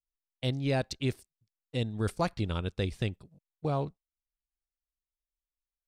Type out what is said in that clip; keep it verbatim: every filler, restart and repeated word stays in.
And yet, if in reflecting on it, they think, well,